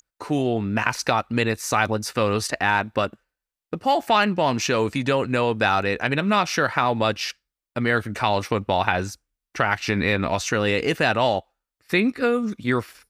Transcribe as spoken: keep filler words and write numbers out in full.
cool mascot minute silence photos to add, but the Paul Finebaum show, if you don't know about it, I mean, I'm not sure how much American college football has traction in Australia, if at all. Think of your